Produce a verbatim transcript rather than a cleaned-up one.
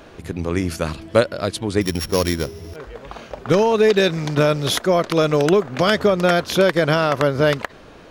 He couldn't believe that, but I suppose they didn't forget either. No, they didn't, and Scotland will look back on that second half and think,